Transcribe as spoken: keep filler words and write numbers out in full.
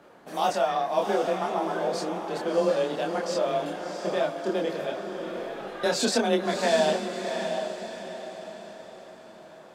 Meget til at opleve det mange, mange år siden. Det spillede i Danmark, så det bliver, det bliver virkelig fedt. Jeg synes simpelthen ikke, man kan